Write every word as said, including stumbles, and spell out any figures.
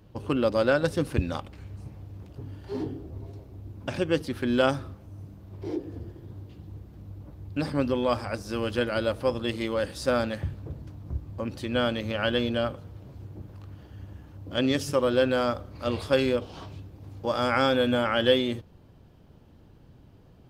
وكل ضلالة في النار. أحبتي في الله، نحمد الله عز وجل على فضله وإحسانه وامتنانه علينا أن يسر لنا الخير وأعاننا عليه